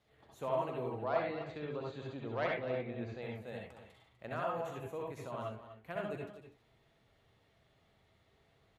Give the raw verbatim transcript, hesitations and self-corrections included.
So I'm going to go right into, let's just do the right leg and do the same thing. And now I want you to focus on kind of the